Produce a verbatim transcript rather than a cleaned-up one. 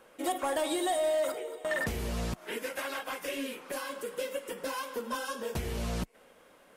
இது படையிலே இது தலபதி.